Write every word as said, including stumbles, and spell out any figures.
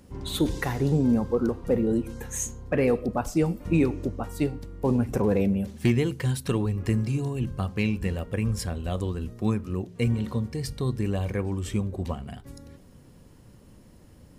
su cariño por los periodistas, preocupación y ocupación por nuestro gremio. Fidel Castro entendió el papel de la prensa al lado del pueblo en el contexto de la Revolución Cubana.